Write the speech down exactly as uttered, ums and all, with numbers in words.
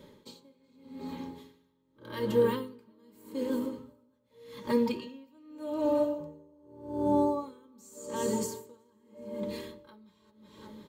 I drank my fill, and even though I'm satisfied, I'm, I'm